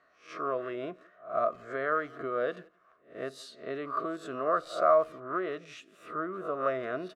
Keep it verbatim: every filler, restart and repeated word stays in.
Shirley. Uh, very good. It's, it includes a north-south ridge through the land.